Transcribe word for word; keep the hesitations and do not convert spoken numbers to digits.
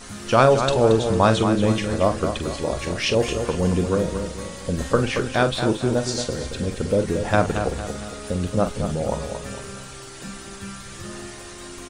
Giles' Tall's miserly nature had offered to his lodger shelter from wind and rain, and the furniture absolutely necessary to make the bedroom habitable, and nothing more.